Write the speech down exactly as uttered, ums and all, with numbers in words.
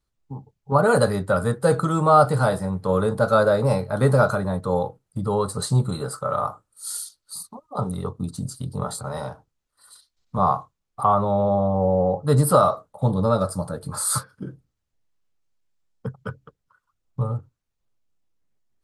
我々だけで言ったら絶対車手配せんとレンタカー代ね、あレンタカー借りないと移動ちょっとしにくいですから、そうなんでよく一日で行きましたね。まあ、あのーで、実は今度しちがつまた行きます。うん